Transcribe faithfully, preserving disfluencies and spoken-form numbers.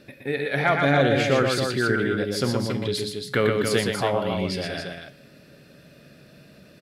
How bad is Shar security that someone can just go to the same colony he's at?